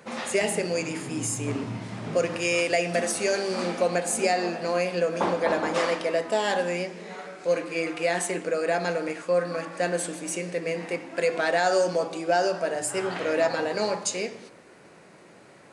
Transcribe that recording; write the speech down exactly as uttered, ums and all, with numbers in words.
Se hace muy difícil, porque la inversión comercial no es lo mismo que a la mañana y que a la tarde, porque el que hace el programa a lo mejor no está lo suficientemente preparado o motivado para hacer un programa a la noche.